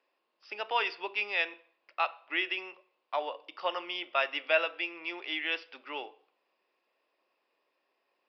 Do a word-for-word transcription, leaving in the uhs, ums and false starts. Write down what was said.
Singapore is working and upgrading our economy by developing new areas to grow.